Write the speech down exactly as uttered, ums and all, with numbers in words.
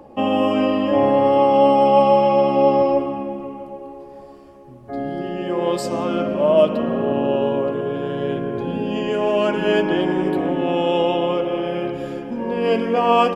Dio Salvatore, Dio Redentore, nella